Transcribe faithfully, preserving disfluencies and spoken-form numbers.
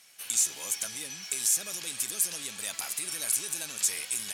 Y su voz también, el sábado veintidós de noviembre a partir de las diez de la noche en la